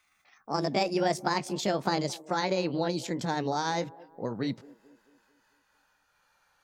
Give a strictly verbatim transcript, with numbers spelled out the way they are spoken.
on the Bet U S Boxing Show. Find us Friday, one Eastern Time live, or replay.